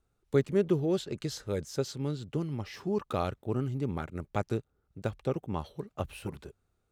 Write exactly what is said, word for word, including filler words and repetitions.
پٔتمہ دۄہ اوس أکس حٲدثس منٛز دۄن مشہوٗر کارکنن ہٕنٛد مرنہٕ پتہٕ دفترک ماحول افسردہ۔